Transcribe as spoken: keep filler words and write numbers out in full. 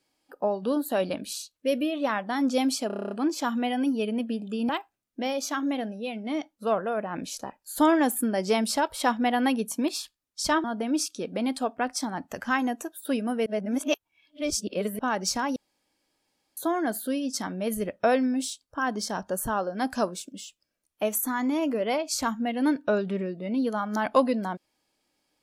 olduğunu söylemiş. Ve bir yerden Cem Şabab'ın Şahmeran'ın yerini bildiğini ve Şahmeran'ın yerini zorla öğrenmişler. Sonrasında Cem Şab Şahmeran'a gitmiş. Şahmeran'a demiş ki beni toprak çanakta kaynatıp suyumu verdiğimiz reşi padişah. Sonra suyu içen veziri ölmüş, padişah da sağlığına kavuşmuş. Efsaneye göre Şahmeran'ın öldürüldüğünü yılanlar o günden